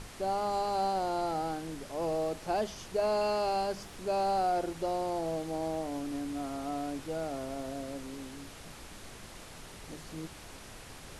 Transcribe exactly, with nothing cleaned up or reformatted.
آتش دست بر دامان مجل.